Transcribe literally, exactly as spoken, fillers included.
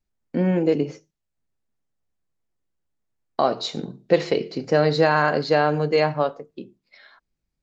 Hum, delícia. Ótimo, perfeito. Então já já mudei a rota aqui.